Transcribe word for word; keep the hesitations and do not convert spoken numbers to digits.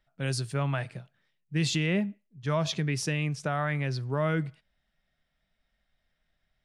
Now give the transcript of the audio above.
but as a filmmaker. This year, Josh can be seen starring as Rogue